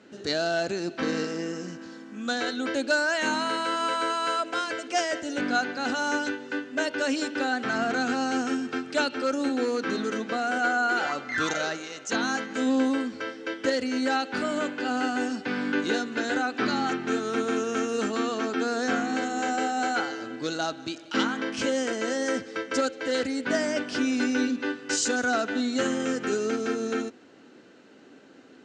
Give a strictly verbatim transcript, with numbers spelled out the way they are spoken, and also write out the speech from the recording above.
प्यार पे मैं लुट गया, मान के दिल का कहा मैं कहीं का ना रहा, क्या करूँ वो दिलरुबा। बुरा ये जादू तेरी आँखों का, ये मेरा कातिल हो गया। गुलाबी आँखें जो तेरी देखी, शराबी ये दिल